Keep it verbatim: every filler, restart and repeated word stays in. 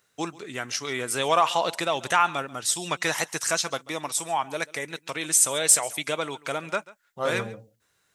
قول ب- يعني مش زي ورق حائط كده او بتاع مر- مرسومه كده، حته خشبه كبيره مرسومه وعامله لك كأن الطريق لسه واسع وفي جبل والكلام ده. ايوه فاهم؟ ايوه.